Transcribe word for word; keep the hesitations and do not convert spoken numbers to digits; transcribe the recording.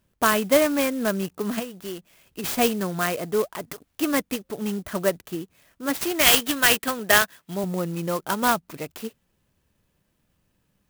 Spider-Man ꯃꯃꯤ ꯀꯨꯝꯍꯩꯒꯤ ꯏꯁꯩ ꯅꯣꯡꯃꯥꯏ ꯑꯗꯨ ꯑꯗꯨꯛꯀꯤ ꯃꯇꯤꯛ ꯄꯨꯛꯅꯤꯡ ꯊꯧꯒꯠꯈꯤ, ꯃꯁꯤꯅ ꯑꯩꯒꯤ ꯃꯥꯏꯊꯣꯡꯗ ꯃꯣꯃꯣꯟ ꯃꯤꯅꯣꯛ ꯑꯃ ꯄꯨꯔꯛꯈꯤ ꯫